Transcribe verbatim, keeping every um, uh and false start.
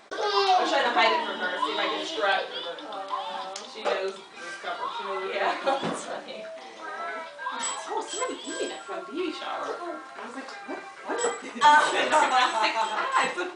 I'm trying to hide it from her, see if I can distract her, but she knows this cover. She knows we have. That's funny. Oh, somebody eating it from a baby shower. I was like, what? What is this? Uh,